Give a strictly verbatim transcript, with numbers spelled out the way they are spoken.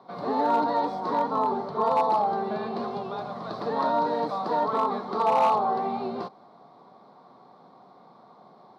Fill this temple with glory. Fill this temple with glory.